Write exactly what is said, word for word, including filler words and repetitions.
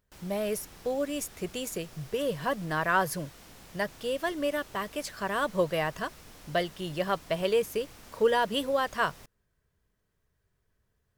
मैं इस पूरी स्थिति से बेहद नाराज़ हूँ। न केवल मेरा पैकेज खराब हो गया था, बल्कि यह पहले से खुला भी हुआ था।